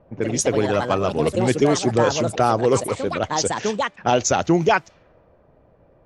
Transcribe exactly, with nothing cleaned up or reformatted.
intervista quelli della pallavolo, mi mettevo sul, sul tavolo con le braccia alzate, un gatto